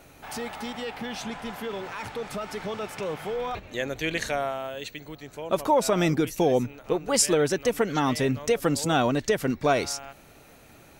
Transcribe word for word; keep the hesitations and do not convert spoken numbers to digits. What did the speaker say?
Of course I'm in good form, but Whistler is a different mountain, different snow and a different place.